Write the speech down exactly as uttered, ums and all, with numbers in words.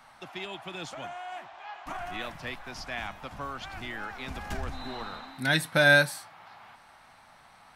The field for this one. He'll take the snap, the first here in the fourth quarter. Nice pass.